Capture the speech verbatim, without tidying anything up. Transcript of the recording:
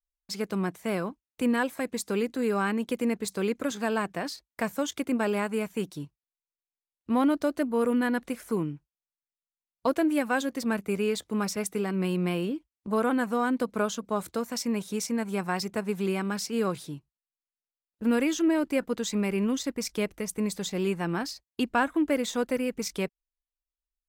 Για το Ματθαίο, την Α επιστολή του Ιωάννη και την επιστολή προς Γαλάτας, καθώς και την Παλαιά Διαθήκη. Μόνο τότε μπορούν να αναπτυχθούν. Όταν διαβάζω τις μαρτυρίες που μας έστειλαν με email, μπορώ να δω αν το πρόσωπο αυτό θα συνεχίσει να διαβάζει τα βιβλία μας ή όχι. Γνωρίζουμε ότι από τους σημερινούς επισκέπτες στην ιστοσελίδα μας, υπάρχουν περισσότεροι επισκέπτες